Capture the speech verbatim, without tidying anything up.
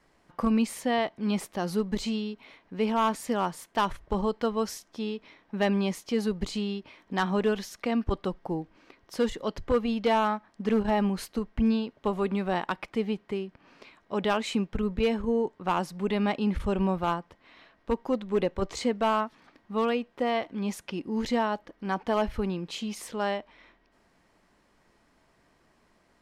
Komise města Zubří vyhlásila stav pohotovosti ve městě Zubří na Hodorském potoku, což odpovídá druhému stupni povodňové aktivity. O dalším průběhu vás budeme informovat. Pokud bude potřeba, volejte městský úřad na telefonním čísle